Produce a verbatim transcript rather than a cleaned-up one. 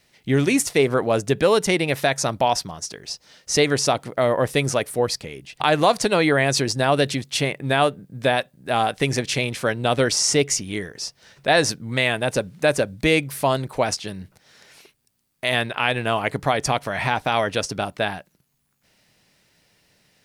Your least favorite was debilitating effects on boss monsters, save or suck, or, or things like Force Cage. I'd love to know your answers now that you've cha- now that uh, things have changed for another six years. That is, man, that's a that's a big fun question, and I don't know. I could probably talk for a half hour just about that.